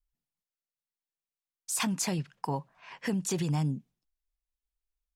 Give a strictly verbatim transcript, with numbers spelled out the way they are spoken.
상처 입고 흠집이 난